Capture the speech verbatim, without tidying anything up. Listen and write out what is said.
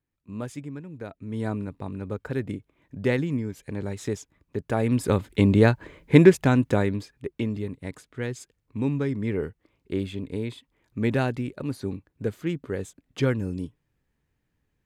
ꯃꯁꯤꯒꯤ ꯃꯅꯨꯡꯗ ꯃꯤꯌꯥꯝꯅ ꯄꯥꯝꯅꯕ ꯈꯔꯗꯤ daily news analysis, the times of India, Hindustan times, the Indian express, Mumbai mirror, Asian age, ꯃꯤꯗ ꯗꯦ ꯑꯃꯁꯨꯡ ꯗ ꯐ꯭ꯔꯤ ꯄ꯭ꯔꯦꯁ ꯖꯔꯅꯦꯜꯅꯤ꯫